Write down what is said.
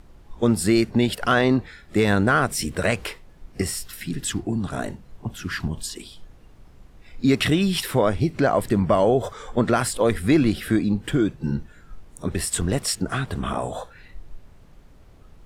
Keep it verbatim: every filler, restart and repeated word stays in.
Und seht nicht ein, der Nazi-Dreck ist viel zu unrein und zu schmutzig. Ihr kriecht vor Hitler auf dem Bauch und lasst euch willig für ihn töten und bis zum letzten Atemhauch